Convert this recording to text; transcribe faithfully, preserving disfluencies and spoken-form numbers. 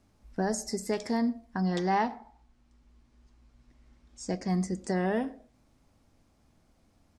First to second on your left, second to third,